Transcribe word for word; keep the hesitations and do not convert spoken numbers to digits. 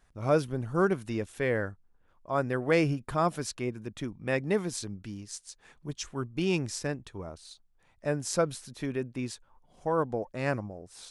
The husband heard of the affair. On their way he confiscated the two magnificent beasts which were being sent to us, and substituted these horrible animals